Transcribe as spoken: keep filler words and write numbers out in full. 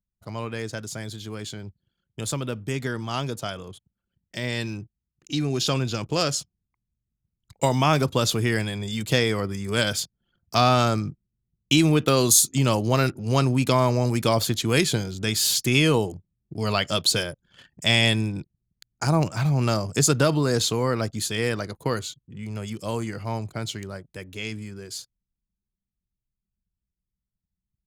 Nakamoto Days had the same situation. You know, some of the bigger manga titles. And even with Shonen Jump Plus, or Manga Plus we're hearing in the U K or the U S, um, even with those, you know, one one week on, one week off situations, they still were like upset. And I don't I don't know. It's a double-edged sword, like you said. Like, of course, you know, you owe your home country like that gave you this.